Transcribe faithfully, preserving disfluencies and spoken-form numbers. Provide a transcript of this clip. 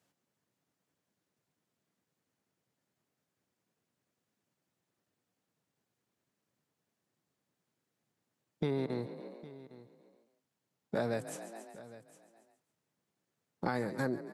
Hmm, evet. Aynen. Hem